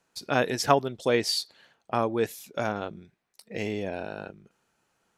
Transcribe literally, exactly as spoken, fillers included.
uh, is held in place uh, with um, a um,